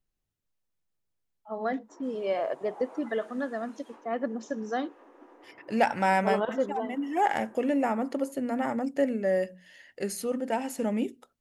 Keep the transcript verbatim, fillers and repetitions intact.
هو انتي جددتي البلكونه زي ما انتي كنت عايزه بنفس الديزاين لا، ما ما ولا غيرتي رضيتش الديزاين؟ اعملها. كل اللي عملته بس ان انا عملت ال- السور بتاعها سيراميك.